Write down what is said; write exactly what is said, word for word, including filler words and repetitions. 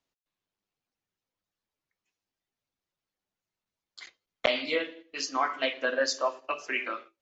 Tangier is not like the rest of Africa.